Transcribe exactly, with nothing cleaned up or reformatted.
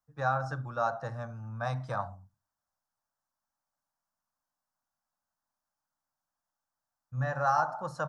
प्यार से बुलाते हैं, मैं क्या हूँ? मैं रात को सब